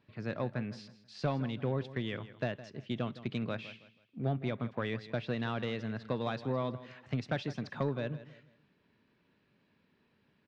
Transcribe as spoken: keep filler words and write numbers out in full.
because it opens so many doors for you that if you don't speak English, won't be open for you, especially nowadays in this globalized world. I think especially since COVID,